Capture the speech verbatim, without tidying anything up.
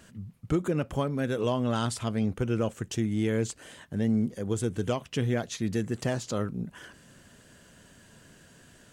book an appointment at long last, having put it off for two years. And then was it the doctor who actually did the test? Or